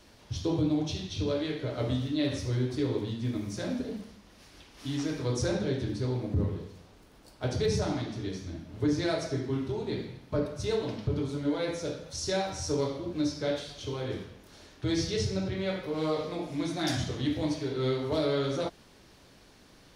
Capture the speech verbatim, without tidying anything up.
чтобы научить человека объединять свое тело в едином центре и из этого центра этим телом управлять. А теперь самое интересное. В азиатской культуре под телом подразумевается вся совокупность качеств человека. То есть, если, например, ну, мы знаем, что в японской, в